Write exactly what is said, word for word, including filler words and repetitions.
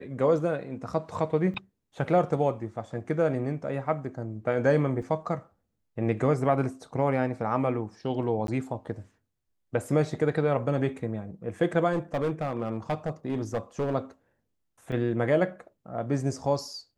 الجواز ده انت خدت الخطوه دي شكلها ارتباط دي، فعشان كده لان انت اي حد كان دا- دايما بيفكر ان الجواز ده بعد الاستقرار يعني في العمل وفي شغل ووظيفه وكده. بس ماشي كده كده ربنا بيكرم يعني. الفكره بقى انت، طب انت م- مخطط لايه بالظبط؟ شغلك في مجالك بيزنس خاص،